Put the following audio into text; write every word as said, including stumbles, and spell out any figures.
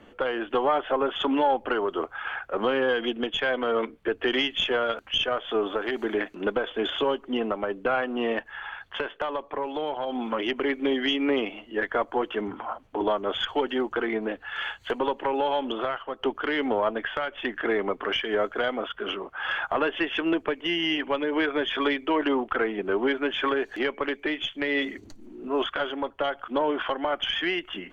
До вас, але з сумного приводу. Ми відмічаємо п'ятиріччя з часу загибелі Небесної Сотні на Майдані. Це стало прологом гібридної війни, яка потім була на сході України. Це було прологом захвату Криму, анексації Криму, про що я окремо скажу. Але ці сумні події, вони визначили і долю України, визначили геополітичний, ну скажімо так, новий формат в світі.